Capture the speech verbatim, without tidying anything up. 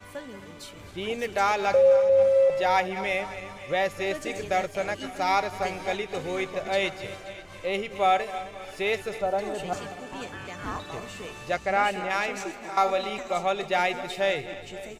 तीन डालक जाहिमे वैशेषिक दर्शनक सार संकलित होइत अछि। एहि पर शेष सरंग जकरा न्याय मुक्तावली कहल जाइत छै।